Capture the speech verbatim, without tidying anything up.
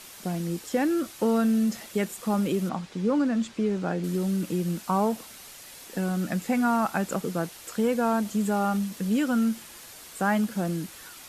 zwei Mädchen. Und jetzt kommen eben auch die Jungen ins Spiel, weil die Jungen eben auch ähm, Empfänger als auch Überträger dieser Viren sein können.